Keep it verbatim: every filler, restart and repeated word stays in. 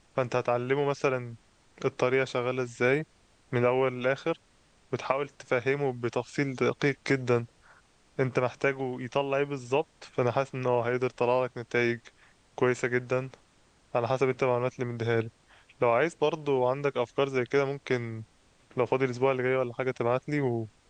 فانت هتعلمه مثلا الطريقة شغالة ازاي من الأول للآخر، وتحاول تفهمه بتفصيل دقيق جدا انت محتاجه يطلع ايه بالظبط. فانا حاسس ان هو هيقدر يطلع لك نتائج كويسة جدا على حسب انت المعلومات اللي مديها له. لو عايز برضو عندك افكار زي كده، ممكن لو فاضي الاسبوع اللي جاي ولا حاجة تبعت لي